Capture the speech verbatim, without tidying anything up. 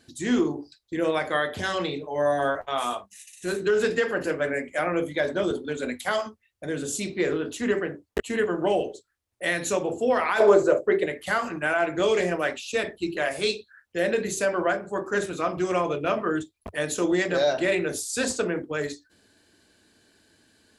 do, you know, like our accounting or our, uh, there's a difference of an, I don't know if you guys know this, but there's an accountant and there's a C P A. Those are two different, two different roles. And so before I was a freaking accountant and I'd go to him like, shit, Kiki, I hate the end of December, right before Christmas, I'm doing all the numbers. And so we end up yeah. getting a system in place